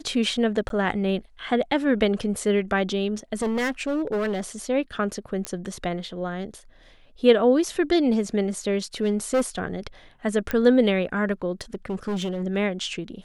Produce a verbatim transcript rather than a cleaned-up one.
substitution of the Palatinate had ever been considered by James as a natural or necessary consequence of the Spanish alliance. He had always forbidden his ministers to insist on it as a preliminary article to the conclusion of the marriage treaty.